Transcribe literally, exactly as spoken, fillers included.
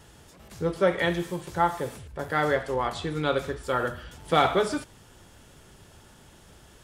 It looks like Andrew Fufakakis. That guy we have to watch. He's another Kickstarter. Fuck, let's just